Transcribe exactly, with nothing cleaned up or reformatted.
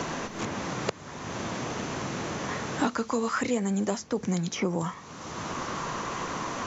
А какого хрена недоступно ничего?